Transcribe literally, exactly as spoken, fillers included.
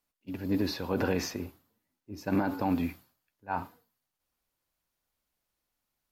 Il venait de se redresser, et sa main tendue, là.